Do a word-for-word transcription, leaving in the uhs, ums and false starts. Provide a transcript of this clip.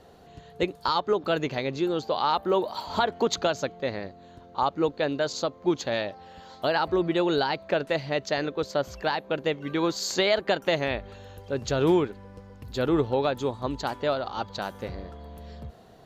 लेकिन आप लोग कर दिखाएंगे। जी दोस्तों, आप लोग हर कुछ कर सकते हैं, आप लोग के अंदर सब कुछ है। अगर आप लोग वीडियो को लाइक करते हैं, चैनल को सब्सक्राइब करते हैं, वीडियो को शेयर करते हैं, तो ज़रूर ज़रूर होगा जो हम चाहते हैं और आप चाहते हैं।